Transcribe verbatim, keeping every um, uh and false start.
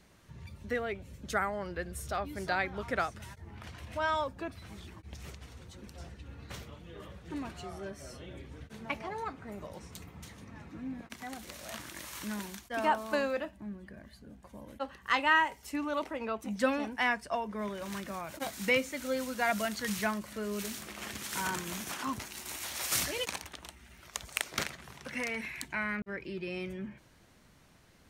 they like drowned and stuff and died. Look it up. Well, good for you. How much is this? I kind of want Pringles. Mm, I want the other way. No. So, we got food. Oh my gosh, so quality. So I got two little Pringle chickens. Don't act all girly. Oh my god. Basically, we got a bunch of junk food. Um. Oh. Okay. Um. We're eating.